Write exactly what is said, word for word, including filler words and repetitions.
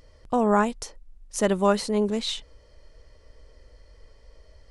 "All right," said a voice in English.